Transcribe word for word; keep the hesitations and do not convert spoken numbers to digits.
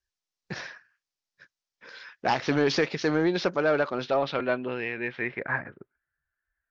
Ah, se me, se- es que se me vino esa palabra cuando estábamos hablando de, de eso. Y dije, ah,